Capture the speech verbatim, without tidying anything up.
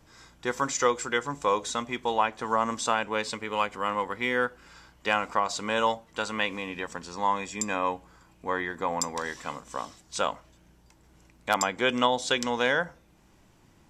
Different strokes for different folks. Some people like to run them sideways. Some people like to run them over here, down across the middle. Doesn't make me any difference as long as you know where you're going and where you're coming from. So, got my good null signal there.